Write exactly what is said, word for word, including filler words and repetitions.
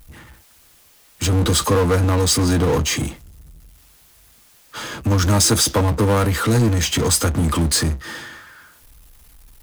že mu to skoro vehnalo slzy do očí. Možná se vzpamatoval rychleji než ti ostatní kluci.